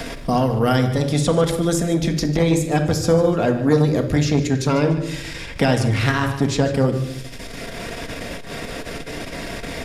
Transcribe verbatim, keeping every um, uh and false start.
All right. Thank you so much for listening to today's episode. I really appreciate your time. Guys, you have to check out